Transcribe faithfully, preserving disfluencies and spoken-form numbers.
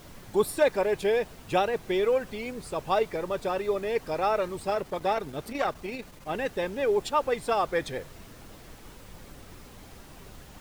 ગુસ્સે કરે છે જ્યારે પેરોલ ટીમ સફાઈ કર્મચારીઓને કરાર અનુસાર પગાર નથી આપતી અને તેમને ઓછા પૈસા આપે છે.